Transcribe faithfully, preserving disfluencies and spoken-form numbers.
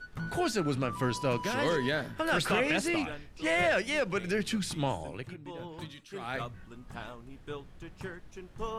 Of course it was my first thought, guys. Sure, yeah. I'm not first crazy. Thought, best thought. Yeah, yeah, but they're too small. They couldn't be done. Did you try?